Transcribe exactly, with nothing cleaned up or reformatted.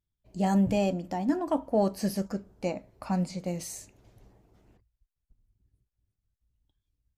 止んでみたいなのがこう続くって感じです。